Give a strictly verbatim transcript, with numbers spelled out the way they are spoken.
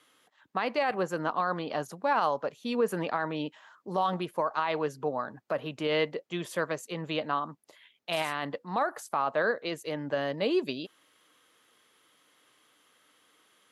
My dad was in the Army as well, but he was in the Army long before I was born, but he did do service in Vietnam. And Mark's father is in the Navy.